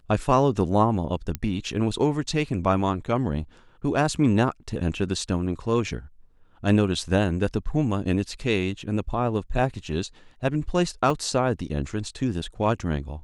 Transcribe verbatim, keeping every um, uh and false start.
I followed the llama up the beach and was overtaken by Montgomery, who asked me not to enter the stone enclosure. I noticed then that the puma in its cage and the pile of packages had been placed outside the entrance to this quadrangle.